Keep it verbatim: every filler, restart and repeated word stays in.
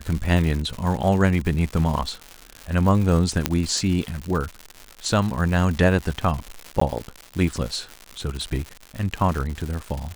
companions are already beneath the moss, and among those that we see at work, some are now dead at the top, bald, leafless, so to speak, and tottering to their fall.